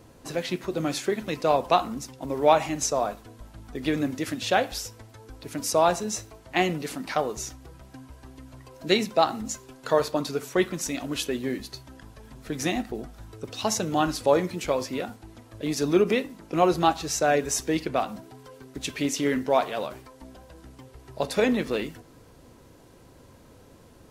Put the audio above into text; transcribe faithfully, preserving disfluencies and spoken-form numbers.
I've actually put the most frequently dialed buttons on the right hand side. They've given them different shapes, different sizes and different colours. These buttons correspond to the frequency on which they're used. For example, the plus and minus volume controls here are used a little bit, but not as much as, say, the speaker button, which appears here in bright yellow. Alternatively,